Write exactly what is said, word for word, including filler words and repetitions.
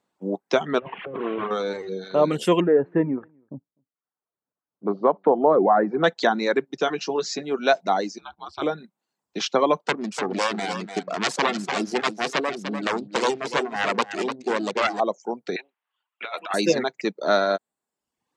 وبتعمل اكتر. اه من شغل سينيور بالظبط والله. وعايزينك يعني يا ريت بتعمل شغل السينيور، لا ده عايزينك مثلا تشتغل اكتر من شغلانه. يعني تبقى مثلا عايزينك مثلا لو انت جاي مثلا على باك اند ولا جاي على فرونت اند، لا عايزينك تبقى